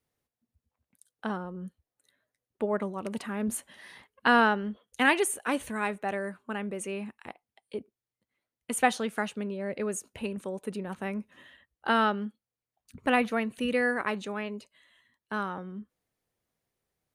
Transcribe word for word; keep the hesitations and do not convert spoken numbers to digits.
um, bored a lot of the times. Um, and I just I thrive better when I'm busy. I it especially freshman year, it was painful to do nothing. Um, but I joined theater, I joined, um